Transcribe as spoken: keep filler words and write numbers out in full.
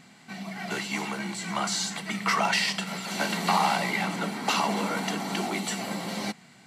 The humans must be crushed, and I have the power to do it.